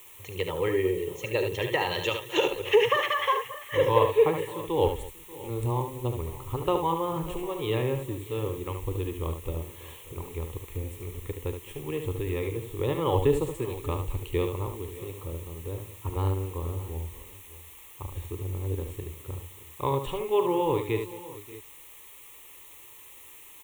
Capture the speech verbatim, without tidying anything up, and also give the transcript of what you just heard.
같은 게 나올 생각은 절대 안 하죠. 이거 할 수도 없는 상황이다 보니까 한다고 하면 충분히 이야기할 수 있어요. 이런 퍼즐이 좋았다, 이런 게 어떻게 했으면 좋겠다, 충분히 저도 이야기를 했어요. 왜냐면 어제 썼으니까 다 기억은 하고 있으니까요. 그런데 안 하는 거는 뭐 앞에서 설명해드렸으니까. 어 참고로 이게